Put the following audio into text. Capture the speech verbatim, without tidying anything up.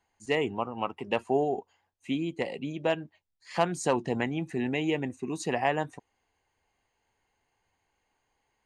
إزاي المار market ده فوق فيه تقريبًا خمسة وتمانين في المِيّة من فلوس العالم ف